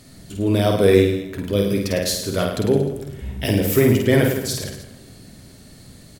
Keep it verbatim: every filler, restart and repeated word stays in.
will now be completely tax deductible, and the fringe benefits tax